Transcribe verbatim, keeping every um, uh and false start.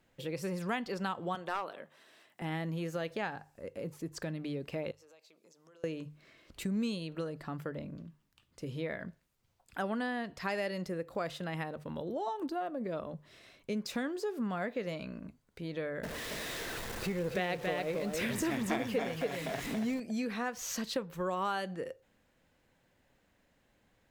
Because his rent is not one dollar. And he's like, yeah, it's it's going to be okay. This is actually is really, to me, really comforting to hear. I want to tie that into the question I had from a long time ago. In terms of marketing, Peter, Peter the bag boy, boy, in terms of marketing, you, you have such a broad